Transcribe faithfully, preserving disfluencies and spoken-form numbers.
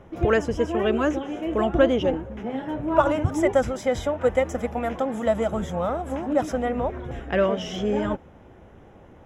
pour l'association rémoise pour l'emploi des jeunes. Parlez-nous de cette association, peut-être, ça fait combien de temps que vous l'avez rejoint, vous, personnellement ? Alors, j'ai un